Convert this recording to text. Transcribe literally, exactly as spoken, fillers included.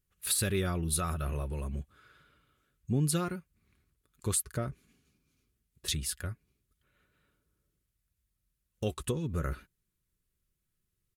v seriálu Záhada hlavolamu. Munzar, Kostka, Tříska, Októbr,